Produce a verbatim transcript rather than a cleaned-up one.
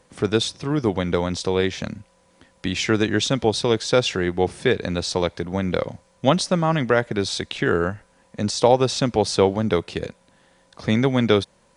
for this through-the-window installation. Be sure that your simple sill accessory will fit in the selected window. Once the mounting bracket is secure, install the simple sill window kit. Clean the windows